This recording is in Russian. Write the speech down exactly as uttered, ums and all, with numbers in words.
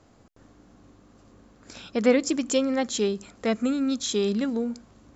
я дарю тебе тени ночей ты отныне ничей лилу